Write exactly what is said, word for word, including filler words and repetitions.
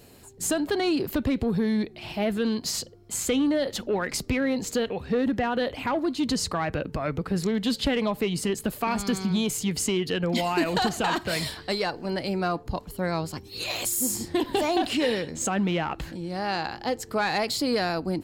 Cynthony, for people who haven't seen it or experienced it or heard about it, how would you describe it, Bo? Because we were just chatting off here, you said it's the fastest mm. yes you've said in a while to something. uh, yeah, when the email popped through, I was like, yes, thank you. Sign me up. Yeah, it's great. I actually uh, went